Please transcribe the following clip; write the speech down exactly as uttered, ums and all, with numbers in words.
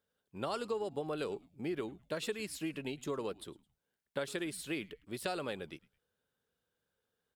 నాలుగవ బొమ్మలో మీరు టషరీ స్ట్రీట్ ని చూడవచ్చు. టషరీ స్ట్రీట్ విశాలమైనది.